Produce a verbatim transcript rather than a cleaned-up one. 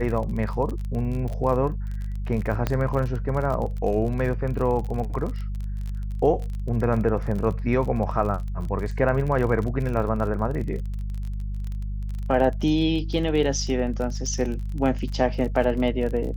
ido mejor un jugador que encajase mejor en su esquema era o, o un mediocentro como Kroos o un delantero centro, tío, como Haaland, porque es que ahora mismo hay overbooking en las bandas del Madrid, tío. Para ti, ¿quién hubiera sido entonces el buen fichaje para el medio de,